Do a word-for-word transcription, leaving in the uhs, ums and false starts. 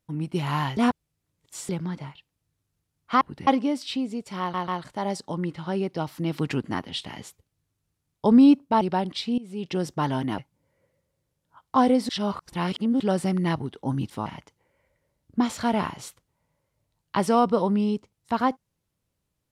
امیدی هست. لب سر مادر. هرگز چیزی تلختر از امیدهای دافنه وجود نداشته است. امید تقریباً چیزی جز بلا نبود. آرزو شاخ رحیم لازم نبود امیدوارد. مسخره است. عذاب امید فقط